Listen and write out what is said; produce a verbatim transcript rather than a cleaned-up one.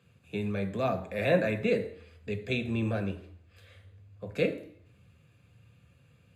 in my blog. And I did. They paid me money. Okay?